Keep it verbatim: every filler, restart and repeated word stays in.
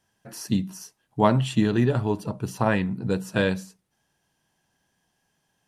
Seats. One cheerleader holds up a sign that says